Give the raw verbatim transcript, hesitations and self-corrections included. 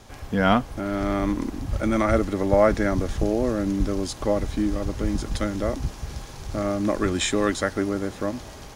Yeah. Um, and then I had a bit of a lie down before, and there was quite a few other beans that turned up. Uh, I'm not really sure exactly where they're from.